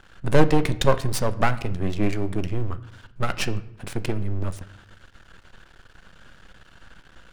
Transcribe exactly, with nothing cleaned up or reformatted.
But though Dick had talked himself back into his usual good humour, Matcham had forgiven him nothing.